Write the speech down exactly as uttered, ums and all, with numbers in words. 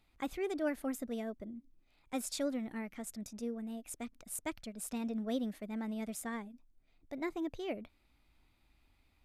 I threw the door forcibly open, as children are accustomed to do when they expect a specter to stand in waiting for them on the other side, but nothing appeared.